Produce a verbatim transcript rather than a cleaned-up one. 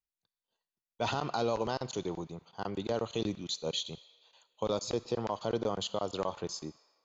به هم علاقمند شده بودیم. همدیگر رو خیلی دوست داشتیم. خلاصه ترم آخر دانشگاه از راه رسید.